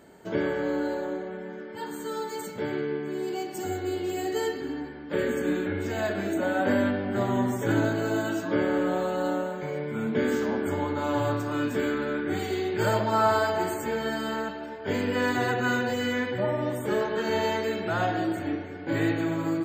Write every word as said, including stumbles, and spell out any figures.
Par son esprit, il est au milieu de nous. Et ce Jérusalem danse de joie. Venez chantons notre Dieu, lui le roi des cieux. Il est venu pour sauver l'humanité et nous